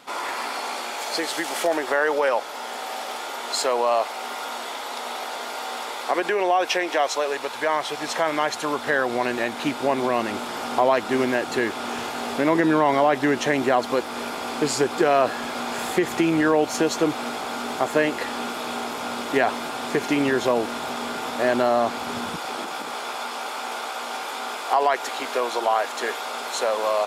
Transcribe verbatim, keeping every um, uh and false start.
Seems to be performing very well. So uh, I've been doing a lot of change outs lately, but to be honest with you, it's kind of nice to repair one and, and keep one running. I like doing that too. I mean, don't get me wrong, I like doing change outs, but this is a uh, fifteen year old system, I think. Yeah, fifteen years old. And uh, I like to keep those alive too. So uh,